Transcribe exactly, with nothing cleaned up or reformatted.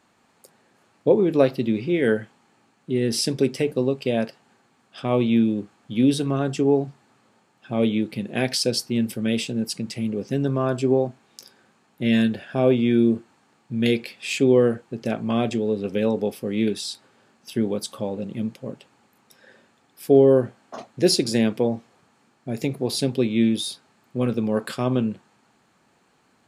What we would like to do here is simply take a look at how you use a module, how you can access the information that's contained within the module, and how you make sure that that module is available for use through what's called an import. For this example, I think we'll simply use one of the more common